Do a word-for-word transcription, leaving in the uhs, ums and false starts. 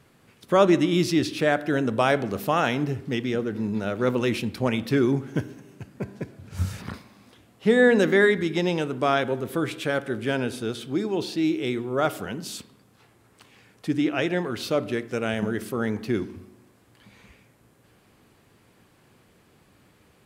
It's probably the easiest chapter in the Bible to find, maybe other than uh, Revelation twenty-two. Here in the very beginning of the Bible, the first chapter of Genesis, we will see a reference to the item or subject that I am referring to.